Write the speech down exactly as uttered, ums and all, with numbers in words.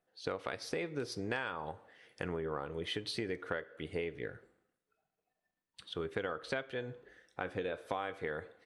So if I save this now and we run, we should see the correct behavior. So we've hit our exception. I've hit F five here.